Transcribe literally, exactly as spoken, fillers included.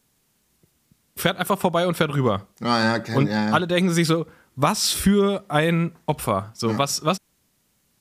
fährt einfach vorbei und fährt rüber. Ah, ja, kenn, und ja, ja. alle denken sich so, was für ein Opfer. So, ja. was, was